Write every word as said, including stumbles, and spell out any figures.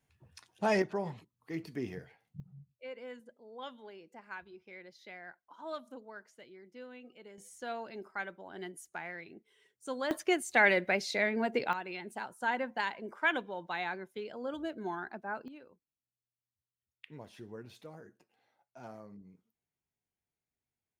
Hi, April. Great to be here. It is lovely to have you here to share all of the works that you're doing. It is so incredible and inspiring. So let's get started by sharing with the audience, outside of that incredible biography, a little bit more about you. I'm not sure where to start. Um,